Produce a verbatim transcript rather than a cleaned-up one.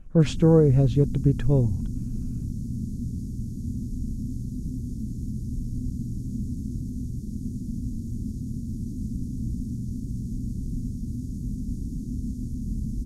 Her story has yet to be told.